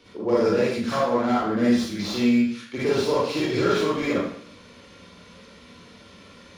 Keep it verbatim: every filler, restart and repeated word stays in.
Whether they can cover or not remains to be seen. Because, look, here's what we know.